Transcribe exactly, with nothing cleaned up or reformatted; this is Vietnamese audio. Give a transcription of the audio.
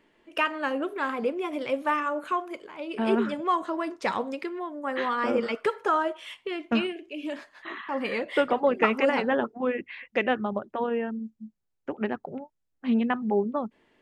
Canh là lúc nào thời điểm ra thì lại vào, không thì lại ít, Ờ, những môn không quan trọng, những cái môn ngoài ngoài thì ờ, lại cúp thôi. Chứ, ờ. chứ không hiểu, Tôi có một cái ngọc cái vui này thật. rất là vui. Cái đợt mà bọn tôi um, lúc đấy là cũng hình như năm bốn rồi,